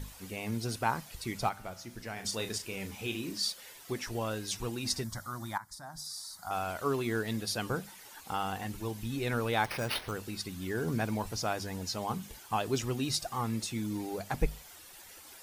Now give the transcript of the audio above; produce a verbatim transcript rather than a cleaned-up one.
Games is back to talk about Supergiant's latest game, Hades, which was released into early access uh, earlier in December, uh, and will be in early access for at least a year, metamorphosizing and so on. Uh, it was released onto Epic